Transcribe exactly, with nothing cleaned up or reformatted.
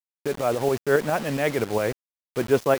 by the Holy Spirit, not in a negative way, but just like